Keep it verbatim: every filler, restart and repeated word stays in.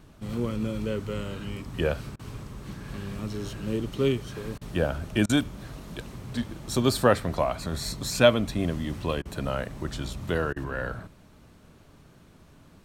It wasn't nothing that bad. I mean, yeah. I, mean, I just made a play. So. Yeah. Is it? So this freshman class, there's seventeen of you played tonight, which is very rare.